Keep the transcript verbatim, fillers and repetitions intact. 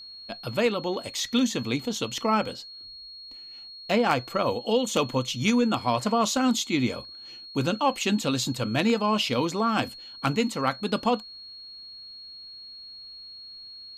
Available exclusively for subscribers. A I Pro also puts you in the heart of our sound studio, with an option to listen to many of our shows live and interact with the pod.